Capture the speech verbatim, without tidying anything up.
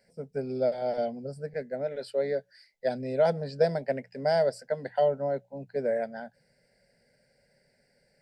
المدرسة دي كانت جميلة شوية. يعني الواحد مش دايما كان اجتماعي، بس كان بيحاول إن هو يكون كده يعني.